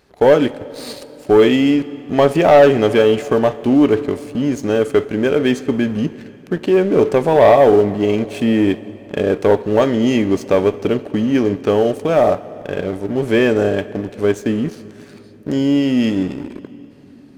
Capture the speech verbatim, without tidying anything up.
Cólica foi uma viagem, na viagem de formatura que eu fiz, né? Foi a primeira vez que eu bebi, porque, meu, tava lá, o ambiente é, tava com amigos, tava tranquilo, então eu falei, ah, é, vamos ver, né, como que vai ser isso. E